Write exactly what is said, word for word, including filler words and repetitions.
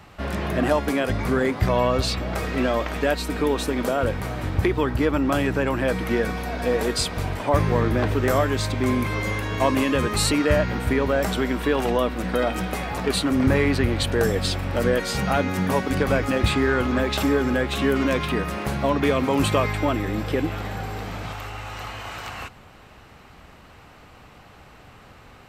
and helping out a great cause. You know, that's the coolest thing about it. People are giving money that they don't have to give. It's heartwarming, man, for the artists to be on the end of it and see that and feel that, because we can feel the love from the crowd. It's an amazing experience. I mean, it's, I'm hoping to come back next year and the next year and the next year and the next year. I want to be on Bone Stock twenty, are you kidding?